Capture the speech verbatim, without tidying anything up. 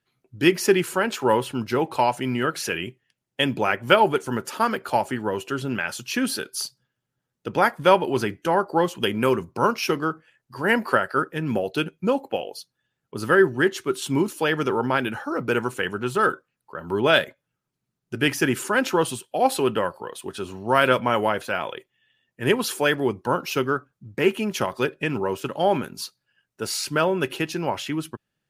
Big City French Roast from Joe Coffee, New York City, and Black Velvet from Atomic Coffee Roasters in Massachusetts. The Black Velvet was a dark roast with a note of burnt sugar, graham cracker, and malted milk balls. It was a very rich but smooth flavor that reminded her a bit of her favorite dessert, creme brulee. The Big City French Roast was also a dark roast, which is right up my wife's alley. And it was flavored with burnt sugar, baking chocolate, and roasted almonds. The smell in the kitchen while she was preparing